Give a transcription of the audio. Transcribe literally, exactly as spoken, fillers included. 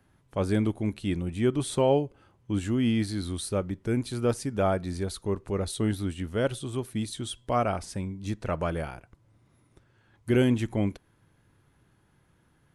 fazendo com que, no dia do sol, os juízes, os habitantes das cidades e as corporações dos diversos ofícios parassem de trabalhar. Grande contexto.